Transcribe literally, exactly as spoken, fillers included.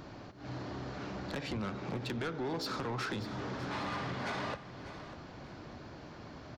афина у тебя голос хороший